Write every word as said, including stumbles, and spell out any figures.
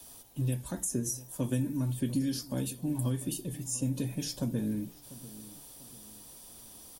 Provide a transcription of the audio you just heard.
In der Praxis verwendet man für diese Speicherung häufig effiziente Hash-Tabellen.